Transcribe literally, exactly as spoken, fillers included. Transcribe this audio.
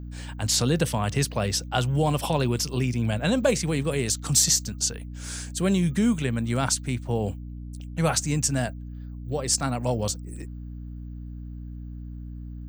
and solidified his place as one of Hollywood's leading men. And then basically what you've got here is consistency. So when you Google him and you ask people, you ask the internet what his standout role was,